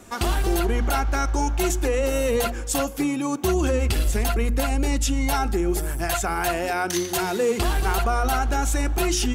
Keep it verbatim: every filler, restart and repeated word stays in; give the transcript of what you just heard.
Ouro e prata conquistei, sou filho do rei, sempre temente a Deus, essa é a minha lei. Na balada sempre chique,